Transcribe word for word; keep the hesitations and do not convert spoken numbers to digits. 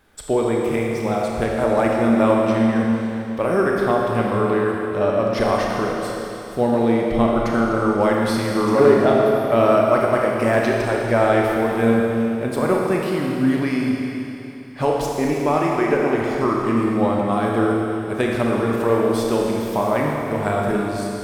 spoiling Kane's last pick. I like Lynn Bowden Junior, but I heard a comp to him earlier uh, of Josh Cribbs, formerly punt returner, wide receiver, running, uh, like, a, like a gadget type guy for them. And so I don't think he really helps anybody, but he doesn't really hurt anyone either. I think Hunter Renfrow will still be fine. He'll have his